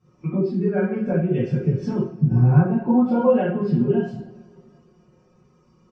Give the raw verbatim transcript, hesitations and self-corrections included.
considerar mentalidade essa atenção, nada como trabalhar com segurança.